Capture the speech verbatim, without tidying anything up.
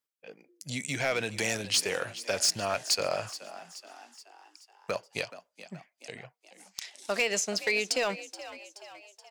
you you have an advantage there. That's not. Uh, well, yeah. There you go. Okay, this one's for you too.